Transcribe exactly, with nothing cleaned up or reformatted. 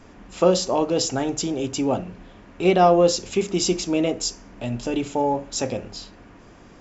First August nineteen Eighty One, eight hours fifty six minutes and thirty four Seconds.